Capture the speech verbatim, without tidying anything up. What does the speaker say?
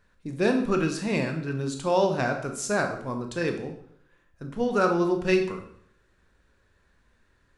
He then put his hand in his tall hat that sat upon the table, and pulled out a little paper.